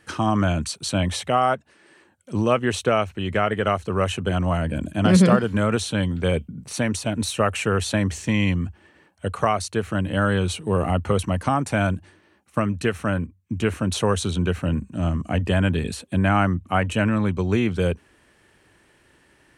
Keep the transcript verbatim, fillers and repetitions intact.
comments saying, Scott, love your stuff, but you got to get off the Russia bandwagon. And mm-hmm. I started noticing that same sentence structure, same theme across different areas where I post my content from different different sources and different um, identities. And now I'm I genuinely believe that